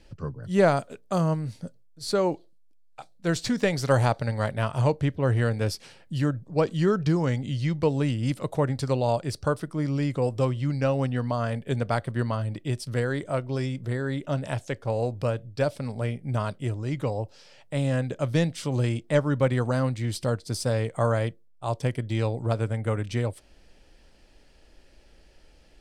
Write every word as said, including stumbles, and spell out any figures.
program? Yeah. Um, so there's two things that are happening right now. I hope people are hearing this. You're, what you're doing, you believe, according to the law, is perfectly legal, though you know in your mind, in the back of your mind, it's very ugly, very unethical, but definitely not illegal. And eventually everybody around you starts to say, all right, I'll take a deal rather than go to jail.